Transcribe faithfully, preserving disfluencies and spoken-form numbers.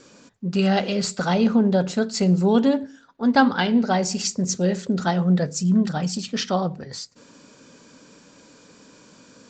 der erst dreihundertvierzehn wurde und am einunddreißigsten zwölften dreihundertsiebenunddreißig gestorben ist.